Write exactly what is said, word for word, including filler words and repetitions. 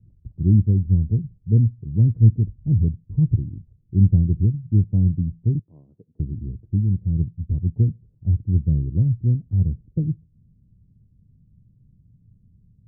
three, for example, then right-click it and hit Properties. Inside of here, you'll find the full path to the E X E inside of double quotes. After the very last one, add a space